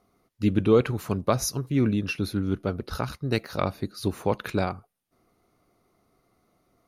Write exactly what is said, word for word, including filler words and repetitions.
Die Bedeutung von Bass- und Violinschlüssel wird beim Betrachten der Grafik sofort klar.